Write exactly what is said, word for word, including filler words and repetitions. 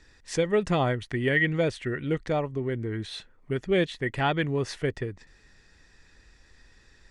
Several times the young investor looked out of the windows with which the cabin was fitted.